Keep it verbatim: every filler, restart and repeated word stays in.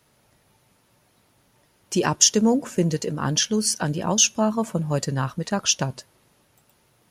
Die Abstimmung findet im Anschluss an die Aussprache von heute Nachmittag statt.